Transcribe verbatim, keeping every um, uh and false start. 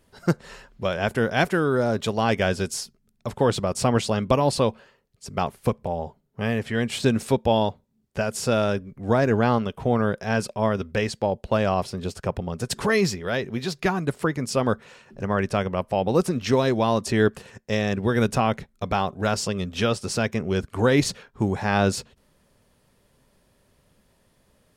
But after after uh, July, guys, it's, of course, about SummerSlam, but also it's about football, right? If you're interested in football, that's uh, right around the corner, as are the baseball playoffs in just a couple months. It's crazy, right? We just got into freaking summer, and I'm already talking about fall. But let's enjoy it while it's here, and we're going to talk about wrestling in just a second with Grace, who has